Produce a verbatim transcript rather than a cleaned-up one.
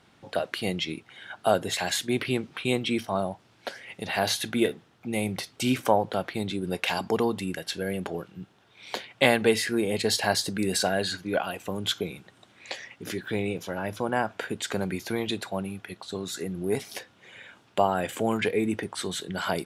P N G. Uh, this has to be a P N G file. It has to be a, named default.png with a capital D. That's very important. And basically, it just has to be the size of your iPhone screen. If you're creating it for an iPhone app, it's going to be three hundred twenty pixels in width by four hundred eighty pixels in height.